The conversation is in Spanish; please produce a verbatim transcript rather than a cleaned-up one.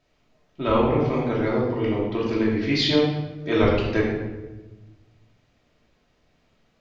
La obra fue encargada por el autor del edificio, el Arq.